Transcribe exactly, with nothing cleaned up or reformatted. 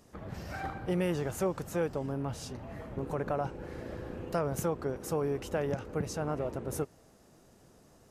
イメージがすごく強いと思いますし、これから多分すごくそういう期待やプレッシャーなどは多分すごく